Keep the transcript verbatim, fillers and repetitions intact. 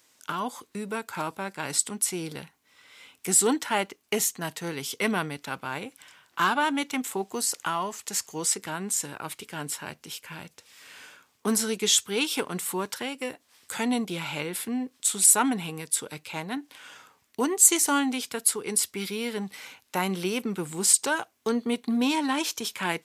auch über Körper, Geist und Seele. Gesundheit ist natürlich immer mit dabei, aber mit dem Fokus auf das große Ganze, auf die Ganzheitlichkeit. Unsere Gespräche und Vorträge können dir helfen, Zusammenhänge zu erkennen, und sie sollen dich dazu inspirieren, dein Leben bewusster und mit mehr Leichtigkeit